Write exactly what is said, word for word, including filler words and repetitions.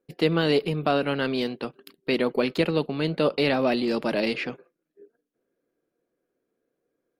sistema de empadronamiento, pero cualquier documento era válido para ello.